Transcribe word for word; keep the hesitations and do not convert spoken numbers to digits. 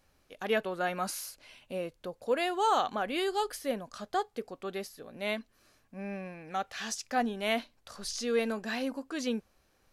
ありがとうございます。えっと、これは、まあ、留学生の方ってことですよね。うん、まあ確かにね、年上の外国人、